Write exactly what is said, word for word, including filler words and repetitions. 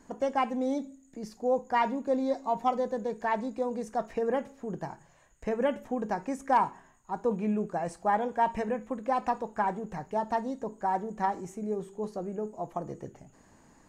प्रत्येक आदमी इसको काजू के लिए ऑफर देते थे, काजू क्योंकि इसका फेवरेट फूड था। फेवरेट फूड था किसका? आ तो गिल्लू का। स्क्वायरल का फेवरेट फूड क्या था? तो काजू था। क्या था जी? तो काजू था, इसीलिए उसको सभी लोग ऑफर देते थे।